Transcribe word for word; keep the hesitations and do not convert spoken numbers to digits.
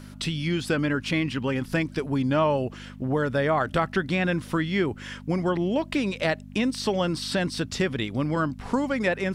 to use them interchangeably and think that we know where they are. Doctor Gannon, for you, when we're looking at insulin sensitivity, when we're improving that insulin